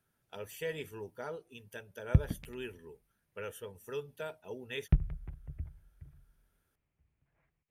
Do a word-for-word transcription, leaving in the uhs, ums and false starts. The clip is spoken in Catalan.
El xèrif local intentarà destruir-lo, però s'enfronta a un ésser.